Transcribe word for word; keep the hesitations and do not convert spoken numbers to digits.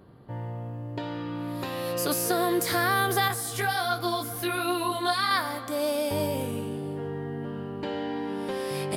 So sometimes I struggle through my day,